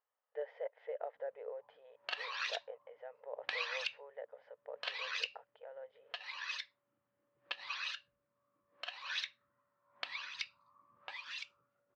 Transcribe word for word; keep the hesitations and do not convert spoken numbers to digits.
The sad fate of W O T is but an example of the woeful lack of support given to archaeology.